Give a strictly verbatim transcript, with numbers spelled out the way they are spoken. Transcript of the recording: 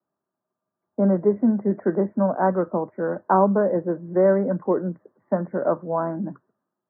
In addition to traditional agriculture, Alba is a very important center of wine.